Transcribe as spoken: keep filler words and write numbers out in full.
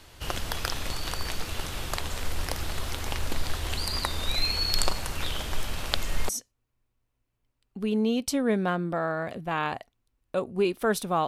We need to remember that we, first of all,